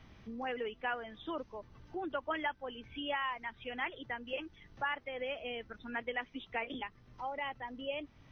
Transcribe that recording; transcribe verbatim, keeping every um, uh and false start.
inmueble ubicado en Surco, junto con la Policía Nacional y también parte de eh, personal de la Fiscalía. Ahora también